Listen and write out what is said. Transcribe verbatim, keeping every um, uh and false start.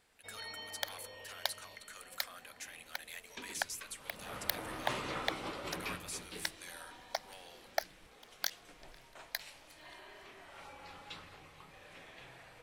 Code of what's oftentimes called code of conduct training on an annual basis that's rolled out to everybody, regardless of their role.